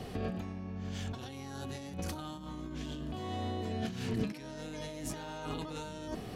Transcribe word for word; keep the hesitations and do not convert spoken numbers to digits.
Rien d'étrange que les arbres